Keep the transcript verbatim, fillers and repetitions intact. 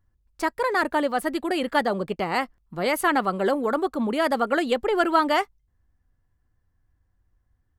சக்கர நாற்காலி வசதி கூட இருக்காதா உங்ககிட்ட? வயசானவங்களும், உடம்புக்கு முடியாதவங்களும் எப்படி வருவாங்க?